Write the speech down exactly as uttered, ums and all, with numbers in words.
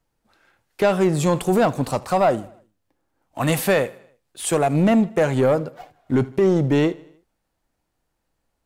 car ils y ont trouvé un contrat de travail. En effet, sur la même période, le P I B